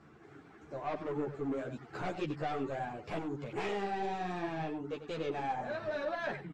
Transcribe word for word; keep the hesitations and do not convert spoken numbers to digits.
तो आप लोगों को मैं अभी खा के दिखाऊंगा ठंड। देखते रहना।